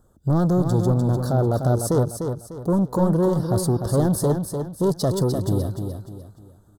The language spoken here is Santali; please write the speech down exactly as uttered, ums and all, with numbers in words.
ᱱᱚᱣᱟ ᱫᱚ ᱡᱚᱡᱚᱢ ᱱᱟᱠᱷᱟ ᱞᱟᱛᱟᱨ ᱥᱮᱫ ᱯᱩᱱ ᱠᱚᱬ ᱨᱮ ᱦᱟᱹᱥᱩ ᱛᱷᱟᱭᱟᱱ ᱥᱮᱫ ᱮ ᱪᱟᱪᱳ ᱤᱫᱤᱭᱟ।